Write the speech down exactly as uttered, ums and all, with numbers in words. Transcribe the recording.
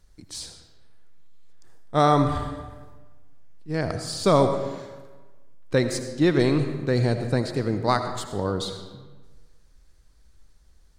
Um, yeah, so Thanksgiving, they had the Thanksgiving Black Explorers.